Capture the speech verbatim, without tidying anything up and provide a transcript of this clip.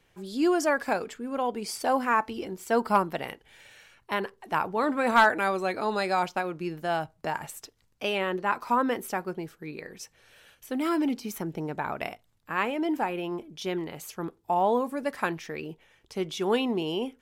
You as our coach, we would all be so happy and so confident. And that warmed my heart, and I was like, oh my gosh, that would be the best. And that comment stuck with me for years. So now I'm going to do something about it. I am inviting gymnasts from all over the country to join me